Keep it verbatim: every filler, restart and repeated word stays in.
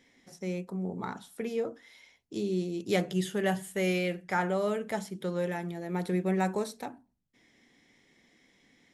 hace como más frío y, y aquí suele hacer calor casi todo el año. Además, yo vivo en la costa.